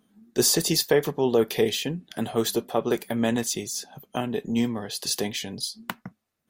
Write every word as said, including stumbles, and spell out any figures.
The city's favorable location and host of public amenities have earned it numerous distinctions.